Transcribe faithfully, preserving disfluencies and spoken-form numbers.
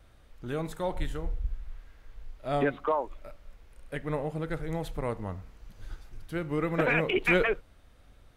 Leon Skalk hierso. Um, ja, Skalk. Ek moet nou ongelukkig Engels praat, man. Twee boere moet nou Engels... Twee,